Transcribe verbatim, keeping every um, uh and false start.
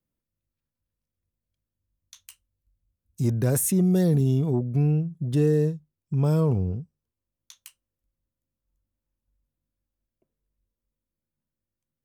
Ìdásí mẹ́rin ogún jẹ́ márùn-ún.